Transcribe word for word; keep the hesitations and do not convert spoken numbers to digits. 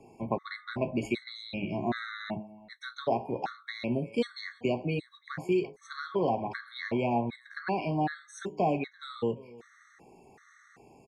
banget di sini. Uh, uh, aku eh, mungkin tiap minggu sih aku lah mak yang emang suka gitu.